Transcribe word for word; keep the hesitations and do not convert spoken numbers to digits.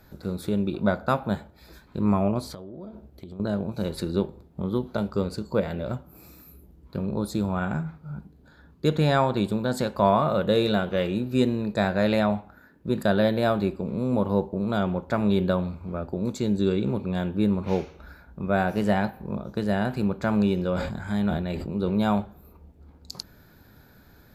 thường xuyên bị bạc tóc này, cái máu nó xấu ấy, thì chúng ta cũng có thể sử dụng, nó giúp tăng cường sức khỏe nữa, chống oxy hóa. Tiếp theo thì chúng ta sẽ có ở đây là cái viên cà gai leo. Viên cà gai leo thì cũng một hộp cũng là một trăm nghìn đồng và cũng trên dưới một nghìn viên một hộp. Và cái giá cái giá thì một trăm nghìn rồi, hai loại này cũng giống nhau.